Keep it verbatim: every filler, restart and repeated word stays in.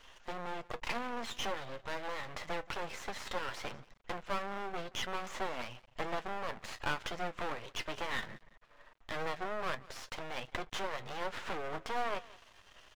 They made the perilous journey by land to their place of starting, and finally reached Marseille eleven months after their voyage began. Eleven months to make a journey of four days!